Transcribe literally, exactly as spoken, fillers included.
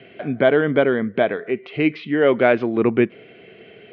better and better and better. It takes Euro guys a little bit